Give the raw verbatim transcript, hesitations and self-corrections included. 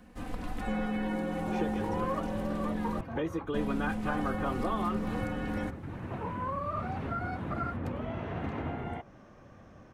chickens. Basically, when that timer comes on,